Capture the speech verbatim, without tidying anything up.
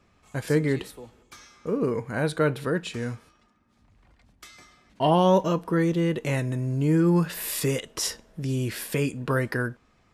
I figured. Ooh, Asgard's Virtue. All upgraded and new fit. The Fate Breaker